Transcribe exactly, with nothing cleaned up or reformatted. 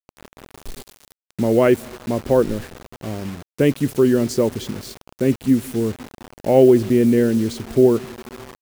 my wife, my partner, um, thank you for your unselfishness. Thank you for always being there and your support.